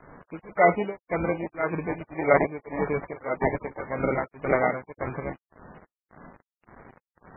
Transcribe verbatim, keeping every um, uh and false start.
क्योंकि काफी लोग पंद्रह बीस लाख रुपए की पूरी गाड़ी में करिए थे, उसके बाद पंद्रह लाख रुपए लगा रहे थे कम से कम